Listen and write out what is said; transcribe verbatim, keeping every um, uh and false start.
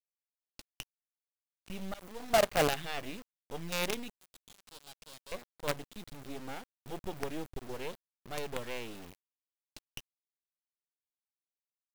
Pim maduong' mar Kalahari ong'ere ni kod kit ngima mopogore opogore mayudore e iye.